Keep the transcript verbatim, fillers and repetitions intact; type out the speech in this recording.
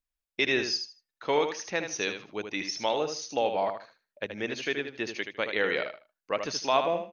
It is coextensive with the smallest Slovak administrative district by area, Bratislava,